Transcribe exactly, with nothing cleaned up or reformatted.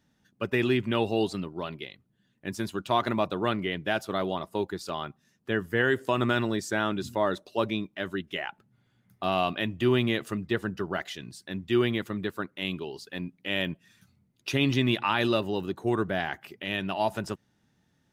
but they leave no holes in the run game. And since we're talking about the run game, that's what I want to focus on. They're very fundamentally sound as far as plugging every gap um, and doing it from different directions and doing it from different angles and and changing the eye level of the quarterback and the offensive